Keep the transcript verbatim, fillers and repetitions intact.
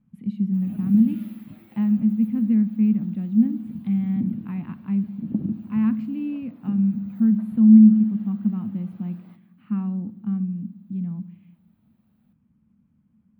issues in their family um, is because they're afraid of judgment. And I, I, I actually um, heard so many people talk about this, like how, um, you know,